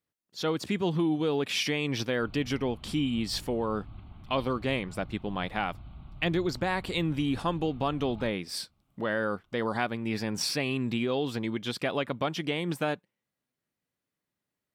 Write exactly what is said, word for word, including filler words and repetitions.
So it's people who will exchange their digital keys for other games that people might have. And it was back in the Humble Bundle days where they were having these insane deals and you would just get like a bunch of games that